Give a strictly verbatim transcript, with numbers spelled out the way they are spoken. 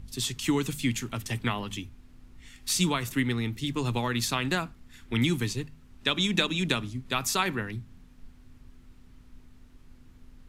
to secure the future of technology. See why three million people have already signed up when you visit w w w dot cybrary